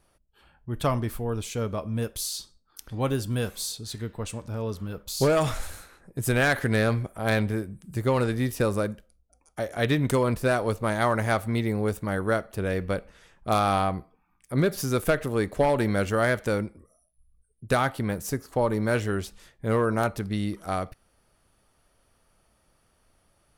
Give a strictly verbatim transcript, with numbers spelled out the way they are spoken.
We were talking before the show about M I P S. What is M I P S? That's a good question. What the hell is M I P S? Well, it's an acronym, and to, to go into the details, I, I I didn't go into that with my hour and a half meeting with my rep today, but um, a M I P S is effectively a quality measure. I have to document six quality measures in order not to be uh,